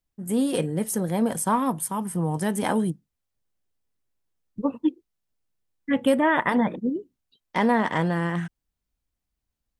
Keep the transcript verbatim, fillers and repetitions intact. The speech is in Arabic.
دي اللبس الغامق صعب صعب في المواضيع دي قوي. بصي كده انا ايه، انا انا